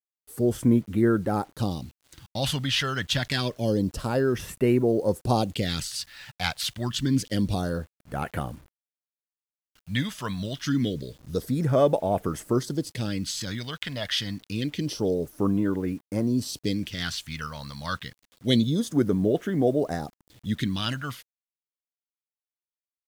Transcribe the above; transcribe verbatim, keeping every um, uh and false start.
full sneak gear dot com. Also, be sure to check out our entire stable of podcasts at sportsmans empire dot com. New from Moultrie Mobile, the Feed Hub offers first-of-its-kind cellular connection and control for nearly any spin cast feeder on the market. When used with the Moultrie Mobile app, you can monitor